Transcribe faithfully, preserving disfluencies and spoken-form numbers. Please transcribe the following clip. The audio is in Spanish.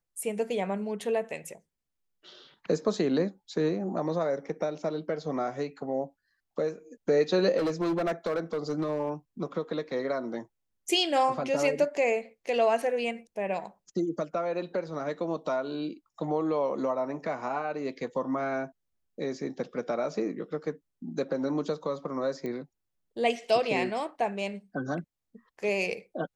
Siento que llaman mucho la atención. Es posible, sí. Vamos a ver qué tal sale el personaje y cómo, pues, de hecho, él, él es muy buen actor, entonces no, no creo que le quede grande. Sí, no, yo Falta ver, siento que, que lo va a hacer bien, pero sí, falta ver el personaje como tal, cómo lo, lo harán encajar y de qué forma eh, se interpretará. Sí, yo creo que dependen muchas cosas, por no decir la historia, que, ¿no? También ajá. que,